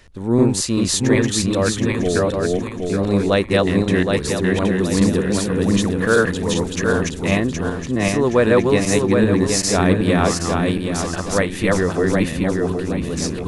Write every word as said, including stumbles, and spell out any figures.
The room seemed strangely dark and cold. The only light that entered was through one of the windows, from which the curtains were turned, and, silhouetted against the wet of the sky beyond, was a bright figure of a white figure looking